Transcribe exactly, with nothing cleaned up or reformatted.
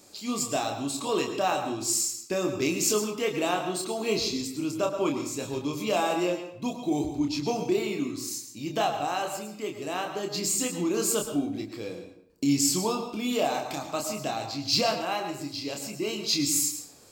que os dados coletados também são integrados com registros da Polícia Rodoviária, do Corpo de Bombeiros e da Base Integrada de Segurança Pública. Isso amplia a capacidade de análise de acidentes